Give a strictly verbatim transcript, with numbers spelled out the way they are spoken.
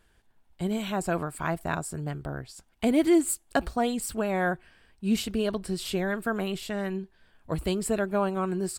and it has over five thousand members. And it is a place where you should be able to share information or things that are going on in the